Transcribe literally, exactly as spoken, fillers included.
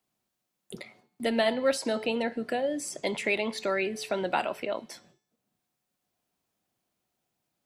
The men were smoking their hookahs and trading stories from the battlefield.